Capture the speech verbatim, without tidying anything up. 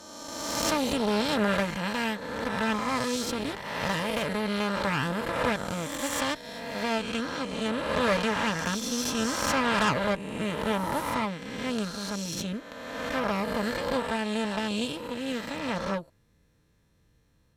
Sau đó cấm các cơ quan liên bang Mỹ cũng như các nhà thầu